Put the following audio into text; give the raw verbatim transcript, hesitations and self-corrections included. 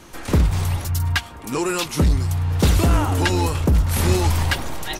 Know that I'm dreaming. Poor, full.